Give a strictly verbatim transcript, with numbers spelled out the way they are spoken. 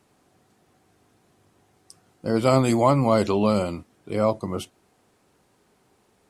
There is only one way to learn: the alchemist.